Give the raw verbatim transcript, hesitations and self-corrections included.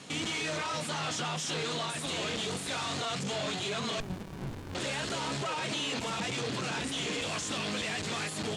И разожавший ластился на твоей ноге. Это понимаю, прости, то, что, блядь, возьму